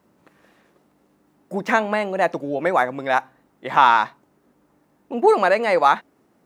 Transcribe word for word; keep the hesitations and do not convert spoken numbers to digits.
กูช่างแม่งก็ได้ตัวกูไม่ไหวกับมึงละไอ้ห่ามึงพูดออกมาได้ไงวะ